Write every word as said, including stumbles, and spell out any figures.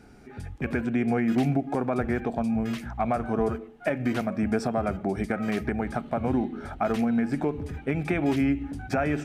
এতে যদি মই ৰুম বুক কৰবা লাগে তখন মই আমাৰ ঘৰৰ এক বিঘা মাটি বেচাবা লাগব সেইকাৰণে এতে মই থাকবা নৰো আৰু মই মেজিকত এংকে বহি যাই